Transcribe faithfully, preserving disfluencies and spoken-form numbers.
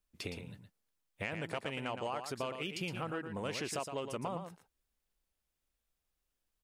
And the company now blocks about eighteen hundred malicious uploads a month.